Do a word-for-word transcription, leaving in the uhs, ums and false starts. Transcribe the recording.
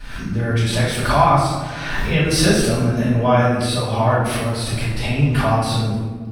There are just extra costs in the system, and then why it's so hard for us to contain costs and